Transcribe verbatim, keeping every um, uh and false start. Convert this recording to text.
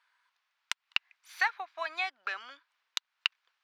Seƒoƒo nye gbemu.